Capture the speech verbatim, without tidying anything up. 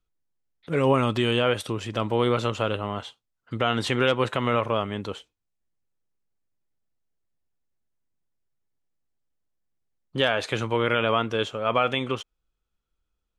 Pero bueno, tío, ya ves tú, si tampoco ibas a usar eso más. En plan, siempre le puedes cambiar los rodamientos. Ya, es que es un poco irrelevante eso. Aparte, incluso